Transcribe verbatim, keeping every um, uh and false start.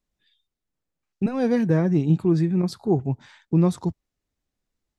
Não é verdade, inclusive o nosso corpo. O nosso corpo